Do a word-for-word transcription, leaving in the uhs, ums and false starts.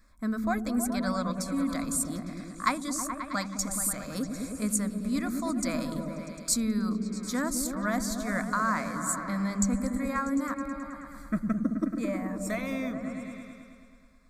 And before things get a little too dicey, I just like to say it's a beautiful day to just rest your eyes and then take a three-hour nap. Yeah. Same.